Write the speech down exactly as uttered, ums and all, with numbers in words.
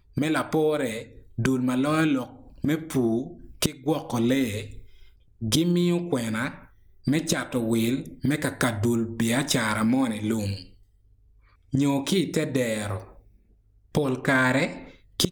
me lapore, dul malolo me pur ki gwoko lee, gimiyo kwena me cato wil me kaka dul biacara moni lum. Nyo ki te dero, pol kare